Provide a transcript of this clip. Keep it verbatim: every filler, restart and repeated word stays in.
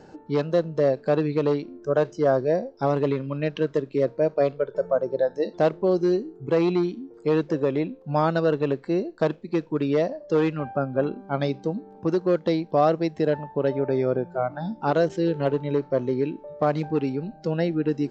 எந்தெந்த கருவிகளை தொடர்ச்சியாக அவர்களின் முன்னேற்றத்திற்கு ஏற்ப பயன்படுத்தப்படுகிறது. தற்போது பிரெய்லி எழுத்துக்களில் மாணவர்களுக்கு கற்பிக்கக்கூடிய தொழில்நுட்பங்கள் அனைத்தும் புதுக்கோட்டை பார்வை திறன் குறையுடையோருக்கான அரசு நடுநிலைப் பள்ளியில் பணிபுரியும் துணை விடுதி